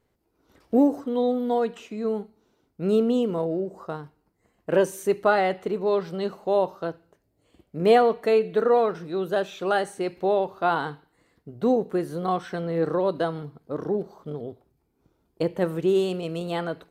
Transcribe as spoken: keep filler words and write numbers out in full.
Ухнул ночью не мимо уха, рассыпая тревожный хохот. Мелкой дрожью зашлась эпоха, дуб, изношенный родом, рухнул. Это время меня над